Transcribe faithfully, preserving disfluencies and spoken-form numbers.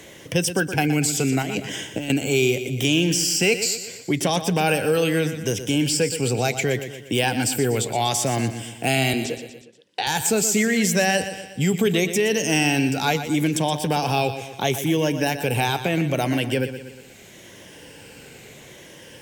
Pittsburgh Penguins tonight in a game six. We talked about it earlier. The game six was electric. The atmosphere was awesome. And that's a series that you predicted, and I even talked about how I feel like that could happen, but I'm going to give it